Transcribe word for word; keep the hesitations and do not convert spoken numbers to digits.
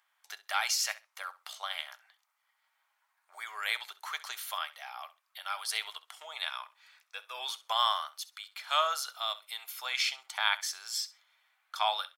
to dissect their plan, we were able to quickly find out, and I was able to point out, that those bonds, because of inflation taxes, call it